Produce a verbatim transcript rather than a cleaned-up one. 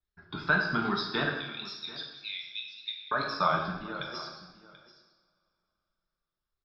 Defensemen were dedicated to right side of the ice.